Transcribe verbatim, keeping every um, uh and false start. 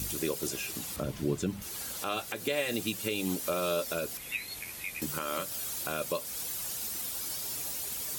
to the opposition uh, towards him. Uh, again, he came uh, uh, in power, uh, but